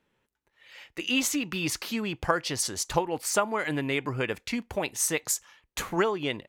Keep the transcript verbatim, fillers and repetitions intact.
The E C B's Q E purchases totaled somewhere in the neighborhood of two point six trillion